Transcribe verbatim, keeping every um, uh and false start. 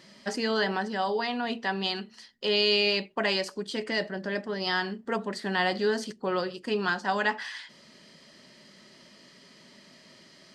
ha sido demasiado bueno y también eh, por ahí escuché que de pronto le podían proporcionar ayuda psicológica y más ahora